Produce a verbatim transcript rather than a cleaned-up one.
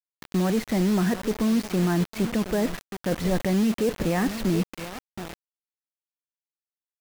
Morrison महत्वपूर्ण सीमांत सीटों पर कब्जा करने के प्रयास में